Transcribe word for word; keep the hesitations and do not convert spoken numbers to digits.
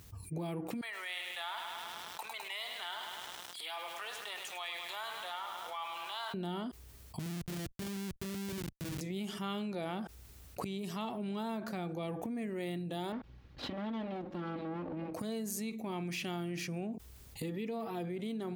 gwa rukumi rwenda kumi n'ena yaaba president wa Uganda wa munana b'ihanga kwiha omwaka gwa rukumi rwenda kinaana n'etaano omu kwezi kwa mushanju ebiro abiri na